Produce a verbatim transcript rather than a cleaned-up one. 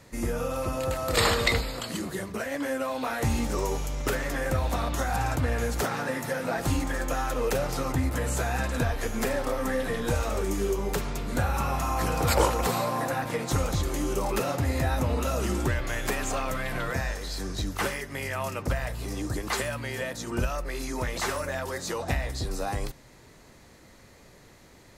You can blame it on my ego, blame it on my pride, man, it's probably cause I keep it bottled up so deep inside that I could never really love you. Nah, cause I'm so wrong and I can't trust you. You don't love me, I don't love you. You reminisce our interactions, you played me on the back and you can tell me that you love me, you ain't show that with your actions. I ain't